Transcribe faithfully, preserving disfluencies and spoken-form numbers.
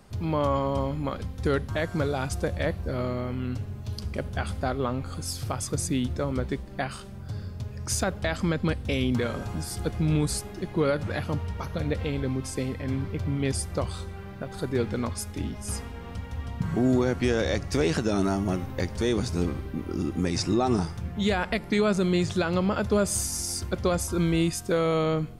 mijn third act, mijn laatste act. Um, ik heb echt daar lang vastgezeten, omdat ik echt... Ik zat echt met mijn einde. Dus het moest... Ik wil dat het echt een pakkende einde moet zijn. En ik mis toch dat gedeelte nog steeds. Hoe heb je act twee gedaan? Nou, want act twee was de meest lange. Ja, act twee was de meest lange, maar het was, het was de meest... Uh,